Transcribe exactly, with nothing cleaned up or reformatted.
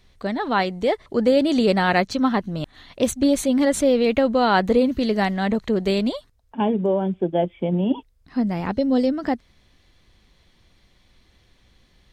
වන වෛද්‍ය උදේනි ලියනාරච්චි මහත්මිය. එස් බී එස් සිංහල සේවයට ඔබ ආදරයෙන් පිළිගන්නවා ડોક્ટર උදේනි. අයිබෝවන් සුදර්ශනී. හොඳයි අපි මුලින්ම